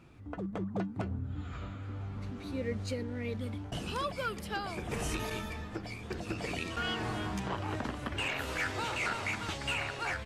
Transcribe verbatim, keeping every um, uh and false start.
Computer generated. Pogo Toad!